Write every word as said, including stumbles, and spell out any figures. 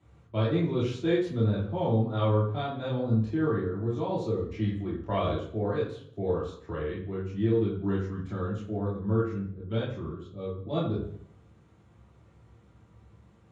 By English statesmen at home, our continental interior was also chiefly prized for its forest trade, which yielded rich returns for the merchant adventurers of London.